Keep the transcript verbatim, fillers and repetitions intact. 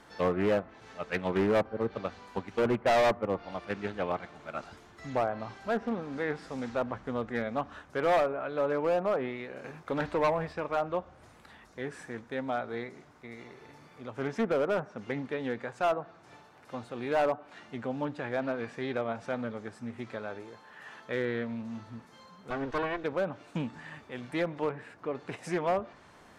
Todavía la tengo viva, pero ahorita es un poquito delicada, pero con la fe en Dios ya va a recuperarla. Bueno, es son etapas que uno tiene, ¿no? Pero lo de bueno, y con esto vamos a ir cerrando, es el tema de, eh, y los felicito, ¿verdad? Son veinte años de casado, consolidado y con muchas ganas de seguir avanzando en lo que significa la vida. Eh, lamentablemente, bueno, el tiempo es cortísimo